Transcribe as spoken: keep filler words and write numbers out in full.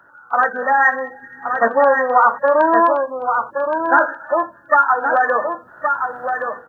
رجلان فصوموا وأفطروا فاصف أوله